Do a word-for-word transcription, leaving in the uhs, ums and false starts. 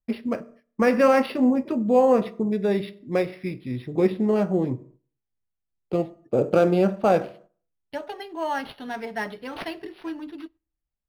Mas, mas mas eu acho muito bom as comidas mais fitness. O gosto não é ruim. Então, pra pra mim é fácil. Eu também gosto, na verdade. Eu sempre fui muito de